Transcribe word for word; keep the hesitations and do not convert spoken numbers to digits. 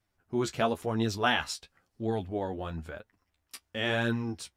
who was California's last World War One vet. And